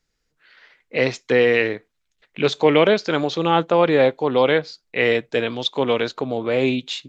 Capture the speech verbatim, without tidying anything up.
Este, los colores, tenemos una alta variedad de colores. Eh, tenemos colores como beige,